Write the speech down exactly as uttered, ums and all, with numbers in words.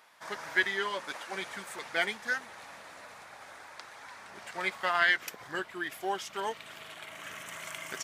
Quick video of the twenty-two foot Bennington, the twenty-five Mercury four stroke.